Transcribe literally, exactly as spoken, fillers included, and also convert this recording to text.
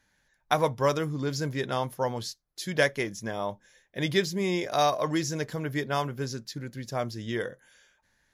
I have a brother who lives in Vietnam for almost two decades now, and he gives me uh, a reason to come to Vietnam to visit two to three times a year.